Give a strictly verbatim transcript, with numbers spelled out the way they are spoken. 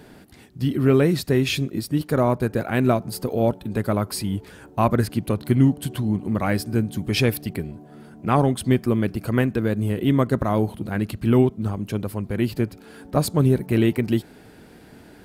Die Relay Station ist nicht gerade der einladendste Ort in der Galaxie, aber es gibt dort genug zu tun, um Reisenden zu beschäftigen. Nahrungsmittel und Medikamente werden hier immer gebraucht und einige Piloten haben schon davon berichtet, dass man hier gelegentlich